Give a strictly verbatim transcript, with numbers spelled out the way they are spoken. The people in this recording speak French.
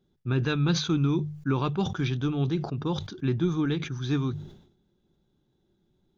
Madame Massonneau, le rapport que j'ai demandé comporte les deux volets que vous évoquez.